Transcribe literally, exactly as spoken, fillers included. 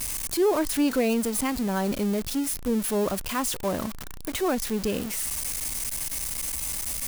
two or three grains of santonine in a teaspoonful of castor oil for two or three days.